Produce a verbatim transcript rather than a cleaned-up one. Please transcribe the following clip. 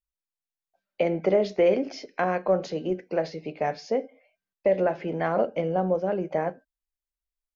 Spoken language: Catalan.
En tres d'ells ha aconseguit classificar-se per la final en la modalitat